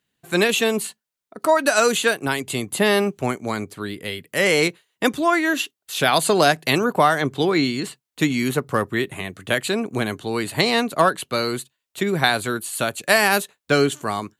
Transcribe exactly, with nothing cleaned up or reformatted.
Definitions. According to OSHA nineteen ten point one three eight A, employers shall select and require employees to use appropriate hand protection when employees' hands are exposed to hazards such as those from